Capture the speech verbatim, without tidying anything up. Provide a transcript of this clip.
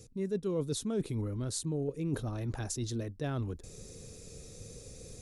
Near the door of the smoking room, a small incline passage led downward.